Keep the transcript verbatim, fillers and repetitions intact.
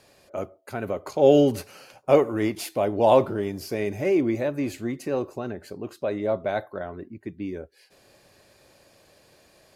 a kind of a cold outreach by Walgreens saying, hey, we have these retail clinics. It looks by your background that you could be a